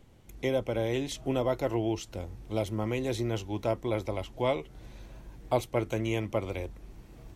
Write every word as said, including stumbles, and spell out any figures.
Era per a ells una vaca robusta, les mamelles inesgotables de les quals els pertanyien per dret.